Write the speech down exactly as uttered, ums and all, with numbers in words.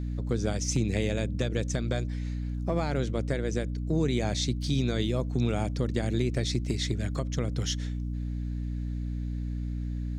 A kozás színhelye lett Debrecenben a városba tervezett óriási kínai akkumulátorgyár létesítésével kapcsolatos